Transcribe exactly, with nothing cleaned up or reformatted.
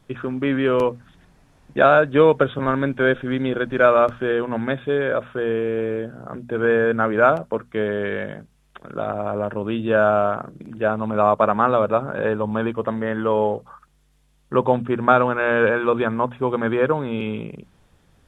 hice un vídeo. Ya yo personalmente decidí mi retirada hace unos meses, hace antes de Navidad, porque la, la rodilla ya no me daba para más, la verdad. Eh, los médicos también lo, lo confirmaron en, el, en los diagnósticos que me dieron y,